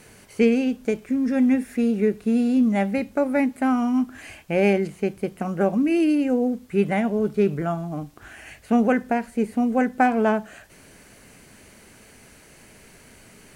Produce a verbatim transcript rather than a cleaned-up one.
C'était une jeune fille qui n'avait pas vingt ans. Elle s'était endormie au pied d'un rosier blanc. Son voile par-ci, son voile par-là,